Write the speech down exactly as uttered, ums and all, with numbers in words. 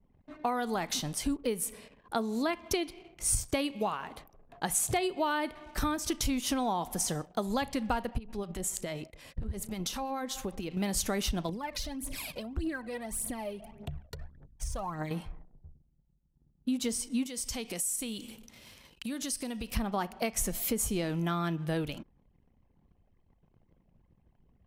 our elections, who is elected statewide, a statewide constitutional officer elected by the people of this state, who has been charged with the administration of elections, and we are going to say, sorry, you just, you just take a seat. You're just going to be kind of like ex officio non-voting.